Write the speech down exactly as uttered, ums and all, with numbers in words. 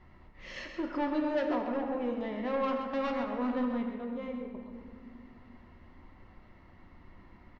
คือกูไม่รู้จะตอบลูกกูยังไงถ้าว่าถ้าเขาถามว่าทำไมถึงต้องแยกอยู่กับพ่อ